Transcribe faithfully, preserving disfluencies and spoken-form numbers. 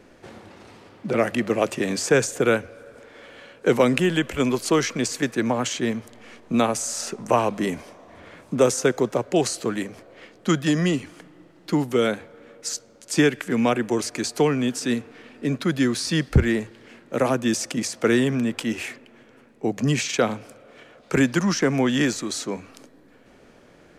Dragi bratia i sestre, Evangelij prednocojšnji sveti maši nas vabi, da se kot apostoli tudi mi tu v cerkvi v Mariborski stolnici in tudi vsi pri radijskih sprejemnikih Ognjišča pridružimo Jezusu,